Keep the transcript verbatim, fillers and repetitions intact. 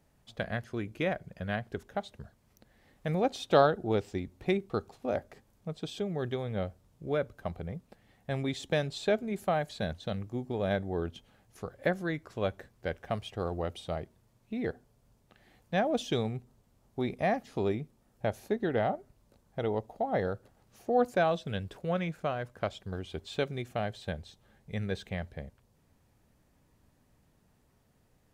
is to actually get an active customer. And let's start with the pay-per-click. Let's assume we're doing a web company, and we spend seventy-five cents on Google AdWords for every click that comes to our website here. Now assume we actually have figured out how to acquire four thousand twenty-five customers at seventy-five cents in this campaign.